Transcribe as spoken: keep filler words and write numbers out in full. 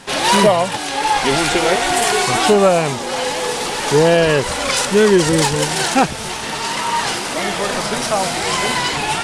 Co? Nie włączyłeś? Włączyłem. Jest. Nie wiem, że...